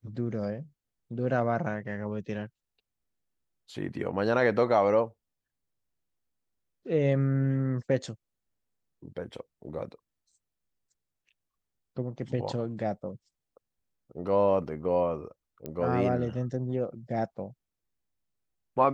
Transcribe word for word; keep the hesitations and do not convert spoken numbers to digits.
Duro, ¿eh? Dura barra que acabo de tirar. Sí, tío. Mañana que toca, bro. Em, pecho. Pecho, un gato. Como que pecho, Buah. Gato. God, God. Ah, vale, te he entendido. Gato.